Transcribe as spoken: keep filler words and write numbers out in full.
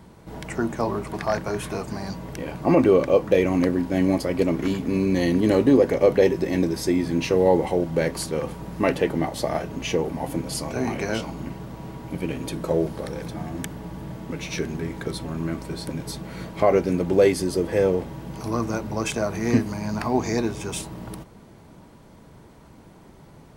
True colors with hypo stuff, man. Yeah, I'm gonna do an update on everything once I get them eaten, and you know, do like an update at the end of the season, show all the holdback stuff. Might take them outside and show them off in the sunlight. There you go. Or something, if it ain't too cold by that time, which it shouldn't be because we're in Memphis and it's hotter than the blazes of hell. I love that blushed out head, man. The whole head is just